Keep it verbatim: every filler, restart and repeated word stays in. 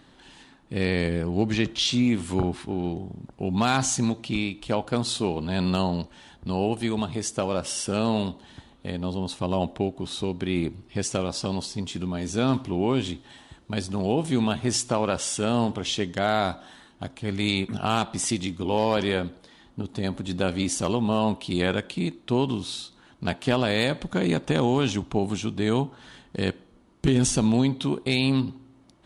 é, o objetivo, o, o máximo que, que alcançou, né? Não, não houve uma restauração. É, nós vamos falar um pouco sobre restauração no sentido mais amplo hoje, mas não houve uma restauração para chegar àquele ápice de glória no tempo de Davi e Salomão, que era que todos, naquela época e até hoje, o povo judeu é, pensa muito em